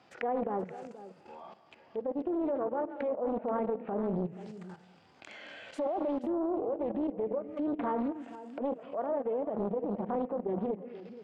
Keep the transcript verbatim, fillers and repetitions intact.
Skybug. The particular robots have only four hundred families. So what they do, what they did, they got SIM cards, I mean, or rather they have an investment Safaricom Brazil.